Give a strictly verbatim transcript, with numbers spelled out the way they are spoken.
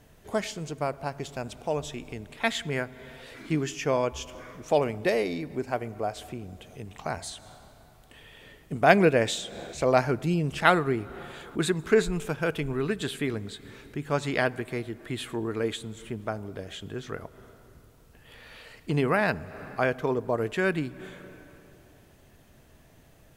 Questions about Pakistan's policy in Kashmir, he was charged the following day with having blasphemed in class. In Bangladesh, Salahuddin Chowdhury was imprisoned for hurting religious feelings because he advocated peaceful relations between Bangladesh and Israel. In Iran, Ayatollah Borujerdi